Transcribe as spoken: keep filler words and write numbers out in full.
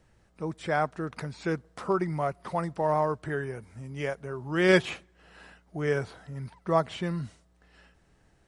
Those chapters consist pretty much twenty-four hour period, and yet they're rich with instruction